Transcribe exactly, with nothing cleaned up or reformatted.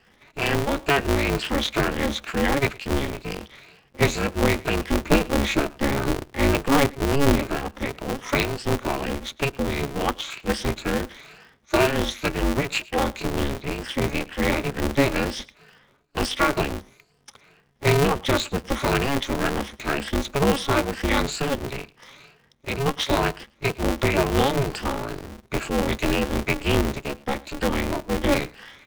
And what that means for Australia's creative community is that we've been completely shut down, and a great many of our people, friends and colleagues, people you watch, listen to, those that enrich our community through their creative endeavours, are struggling. And not just with the financial ramifications, but also with the uncertainty. It looks like it will be a long time before we can even begin to get back to doing what we do.